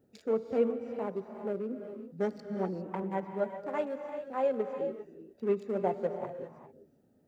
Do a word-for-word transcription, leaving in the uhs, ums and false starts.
So Taylor started floating this morning and has worked tirelessly to ensure that this happens.